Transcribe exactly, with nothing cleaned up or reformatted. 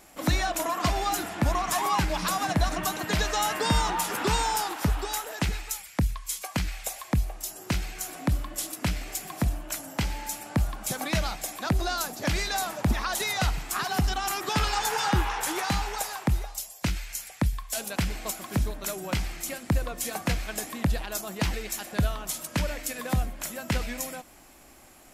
مرور اول مرور اول محاوله داخل منطقه الجزاء جول جول جول تمريره نقله جميله اتحاديه على قرار الجول الاول يا ولد انك منتصف الشوط الاول كان سبب في ان تبقى النتيجه على ما هي عليه حتى الان ولكن الان ينتظرون